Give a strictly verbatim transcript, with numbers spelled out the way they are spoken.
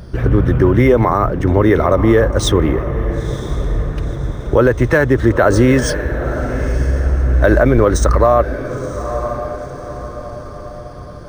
الحدود الدولية مع الجمهورية العربية السورية، والتي تهدف لتعزيز الأمن والاستقرار